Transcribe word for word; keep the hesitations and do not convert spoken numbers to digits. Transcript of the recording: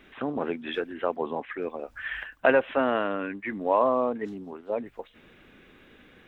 avec déjà des arbres en fleurs à la fin du mois, les mimosas, les forsythias.